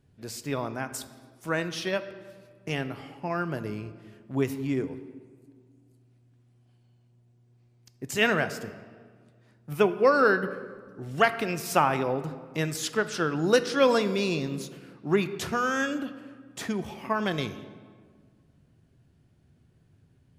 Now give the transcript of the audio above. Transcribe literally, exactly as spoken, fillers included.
to steal, and that's friendship and harmony with you. It's interesting. The word reconciled in Scripture literally means returned to harmony.